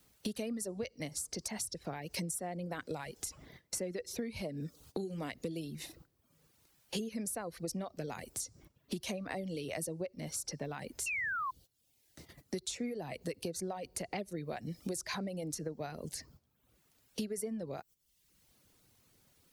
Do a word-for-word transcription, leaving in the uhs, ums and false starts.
He came as a witness to testify concerning that light, so that through him all might believe. He himself was not the light. He came only as a witness to the light. The true light that gives light to everyone was coming into the world. He was in the world.